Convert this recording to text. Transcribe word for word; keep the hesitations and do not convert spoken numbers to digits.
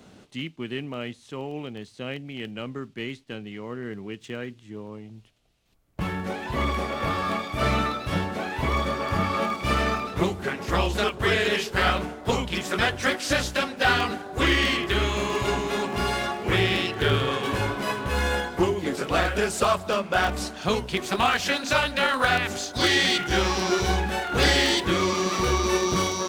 deep within my soul and assigned me a number based on the order in which I joined. Who controls the British crown? Who keeps the metric system down? We do, we do. Who keeps Atlantis off the maps? Who keeps the Martians under wraps? We do, we do.